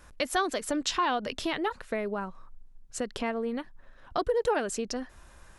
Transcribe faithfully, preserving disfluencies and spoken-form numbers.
"It sounds like some child that can't knock very well," said Catalina. "Open the door, Lisita."